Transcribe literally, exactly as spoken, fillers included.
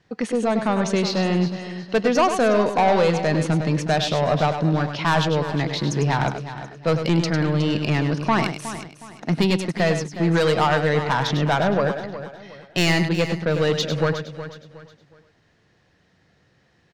focuses on conversation, but there's also always been something special about the more casual connections we have, both internally and with clients. I think it's because we really are very passionate about our work, and we get the privilege of working